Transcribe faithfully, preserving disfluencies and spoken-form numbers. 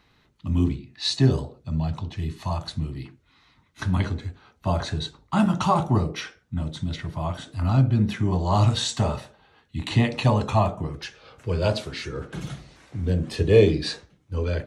a movie, still a Michael J. Fox movie. Michael J. Fox says, "I'm a cockroach," notes Mister Fox, "and I've been through a lot of stuff. You can't kill a cockroach." Boy, that's for sure. And then today's Novak